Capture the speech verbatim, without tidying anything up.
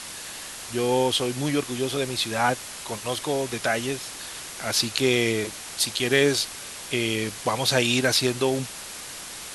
Yo soy muy orgulloso de mi ciudad, conozco detalles, así que si quieres, eh, vamos a ir haciendo un